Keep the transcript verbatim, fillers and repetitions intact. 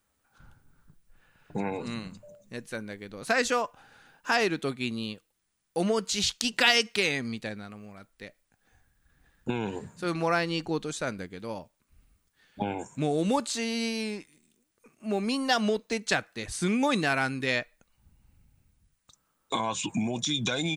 うん、うん、やってたんだけど、最初入る時にお餅引き換え券みたいなのもらって、うん、それもらいに行こうとしたんだけど、うん、もうお餅もうみんな持ってっちゃってすんごい並んで、ああ、餅大人